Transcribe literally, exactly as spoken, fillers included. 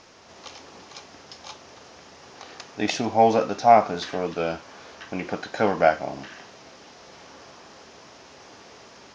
These two holes at the top is for the when you put the cover back on.